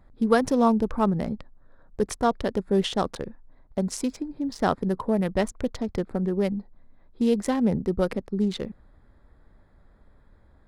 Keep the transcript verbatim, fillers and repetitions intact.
He went along the promenade, but stopped at the first shelter, and seating himself in the corner best protected from the wind, he examined the book at leisure.